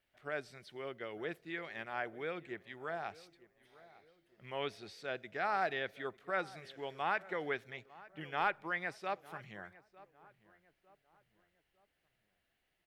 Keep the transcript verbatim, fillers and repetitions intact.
presence will go with you, and I will give you rest." Moses said to God, "If your presence will not go with me, do not bring us up from here."